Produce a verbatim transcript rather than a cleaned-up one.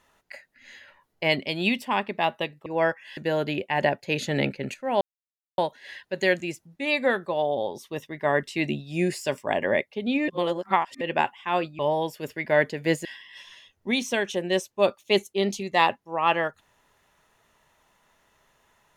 And and you talk about the your ability, adaptation, and control, but there are these bigger goals with regard to the use of rhetoric. Can you talk a bit about how your goals with regard to visit research in this book fits into that broader?